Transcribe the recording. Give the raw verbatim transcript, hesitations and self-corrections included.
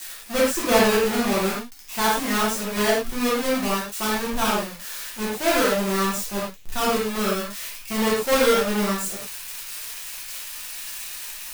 Mix together in water half an ounce of red Peruvian bark finely powdered, a quarter of an ounce of powdered myrrh, and a quarter of an ounce of